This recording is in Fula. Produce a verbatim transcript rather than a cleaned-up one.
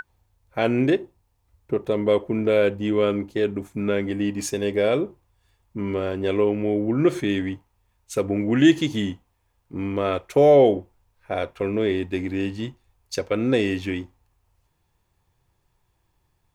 hande to Tambacounda diwan keddo funnaange leydi Sénégal ma nyalomo wulno feewi sabu nguliki ma tow ha tolno e degreji capanna e joyi